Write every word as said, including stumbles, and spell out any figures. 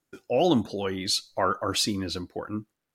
all employees are, are seen as important.